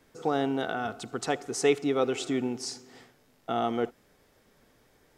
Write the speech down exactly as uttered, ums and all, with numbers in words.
discipline, uh, to protect the safety of other students, um, or